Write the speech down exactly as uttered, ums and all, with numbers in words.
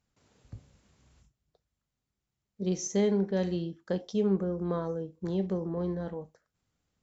ресен галиев каким был малый не был мой народ